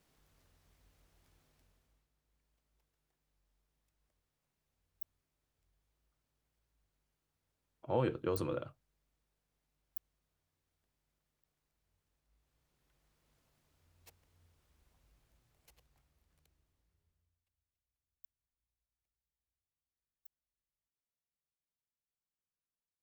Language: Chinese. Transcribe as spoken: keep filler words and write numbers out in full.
哦，有有什么的？